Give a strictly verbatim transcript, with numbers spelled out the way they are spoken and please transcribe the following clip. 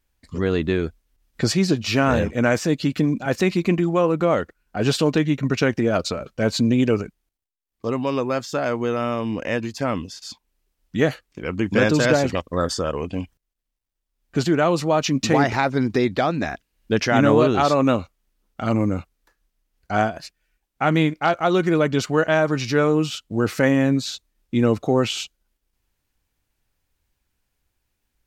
Really do. Because he's a giant, yeah. and I think he can. I think he can do well at guard. I just don't think he can protect the outside. That's neat of it. Put him on the left side with um Andrew Thomas. Yeah, that'd be fantastic on the left side with him. Because, dude, I was watching tape. Why haven't they done that? They're trying you know to what? lose. I don't know. I don't know. I, I mean, I, I look at it like this: we're average Joes. We're fans. You know, of course.